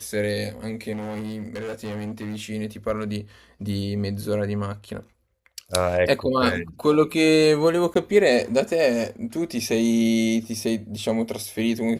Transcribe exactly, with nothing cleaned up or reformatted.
essere anche noi relativamente vicini, ti parlo di, di mezz'ora di macchina. Ah, ecco, Ecco, ma ok. quello che volevo capire è, da te, tu ti sei, ti sei, diciamo, trasferito,